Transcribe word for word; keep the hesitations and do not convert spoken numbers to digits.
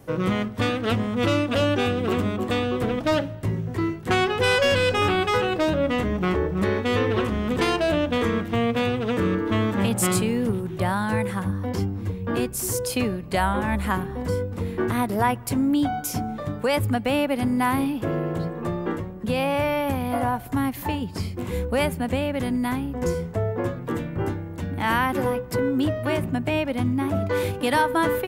It's too darn hot, it's too darn hot. I'd like to meet with my baby tonight. Get off my feet with my baby tonight. I'd like to meet with my baby tonight. Get off my feet.